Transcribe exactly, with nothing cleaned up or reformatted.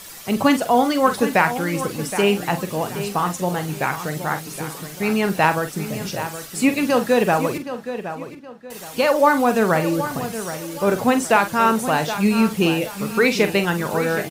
And Quince only works with factories that use safe, ethical, and responsible manufacturing practices with premium fabrics and finishes, so you can feel good about what you feel good about. What you feel good about. Get warm weather ready with Quince. Go to quince dot com slash U U P for free shipping on your order.